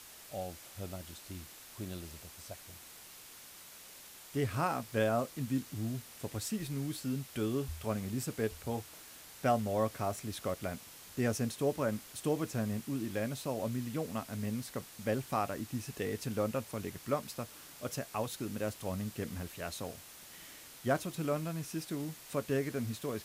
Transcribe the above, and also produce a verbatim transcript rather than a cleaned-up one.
of Her Majesty Queen Elizabeth the Second. Det har været en vild uge. For præcis en uge siden døde dronning Elizabeth på Balmoral Castle i Skotland. Det har sendt Storbritannien ud i landesorg, og millioner af mennesker valfarter i disse dage til London for at lægge blomster og tage afsked med deres dronning gennem halvfjerds år. Jeg tog til London i sidste uge for at dække den historiske